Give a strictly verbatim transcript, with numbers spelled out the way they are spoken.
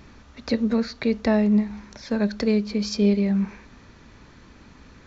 петербургские тайны сорок третья серия